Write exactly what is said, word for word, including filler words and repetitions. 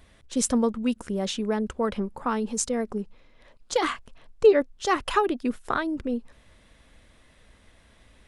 She stumbled weakly as she ran toward him, crying hysterically, "Jack! Dear Jack, how did you find me?"